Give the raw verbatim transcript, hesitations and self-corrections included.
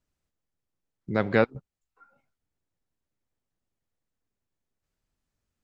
ده بجد؟